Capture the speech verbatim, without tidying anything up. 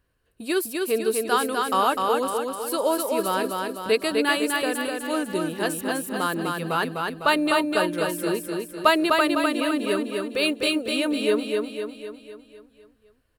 یُس ہندوستانُک آرٹ اوس سُہ اوس یِوان ریکگنائز کرنہٕ فُل دُنیاہَس منٛز ماننہٕ یِوان پننٮ۪و کلرو سۭتۍ پننہِ پننہِ یِم یِم پینٹنگ یِم یِم۔